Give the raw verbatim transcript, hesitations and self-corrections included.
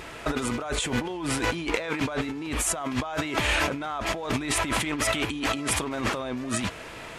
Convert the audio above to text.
Braću Blues i Everybody Needs Somebody na podlisti filmske i instrumentalne muzike.